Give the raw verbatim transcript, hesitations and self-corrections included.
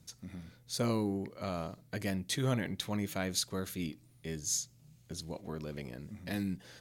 Mm-hmm. So uh, again, two hundred twenty-five square feet is is what we're living in, mm-hmm. and